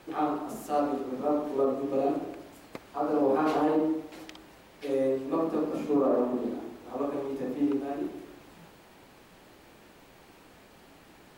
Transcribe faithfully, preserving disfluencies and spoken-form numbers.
مع السابق بالرب ورب البلد هذا هو هاي مكتب الشورى العمومية على كمية تنفيذ المالي